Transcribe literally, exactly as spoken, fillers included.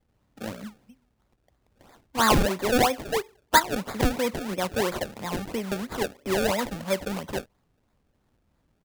嗯，那我觉得就是当你知道说自己要做什么，然后去理解别人为什么会这么做，